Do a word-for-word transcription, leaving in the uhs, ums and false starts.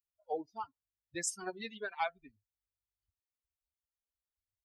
awthaan dee sanamyadii baan caabudayay